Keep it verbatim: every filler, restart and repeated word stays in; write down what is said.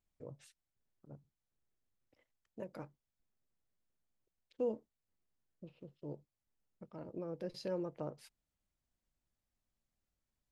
ます。なんか、そう、そうそうそう。だから、まあ私はまた、